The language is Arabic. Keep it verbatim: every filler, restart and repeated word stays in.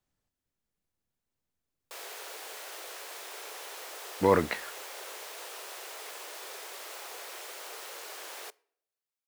برج.